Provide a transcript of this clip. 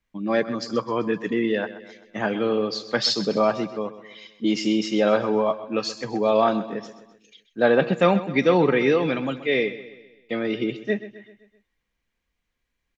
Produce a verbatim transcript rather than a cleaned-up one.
no voy a conocer los juegos de trivia, es algo pues súper básico y sí, sí, ya los he jugado, los he jugado antes. La verdad es que estaba un poquito aburrido, menos mal que, que me dijiste.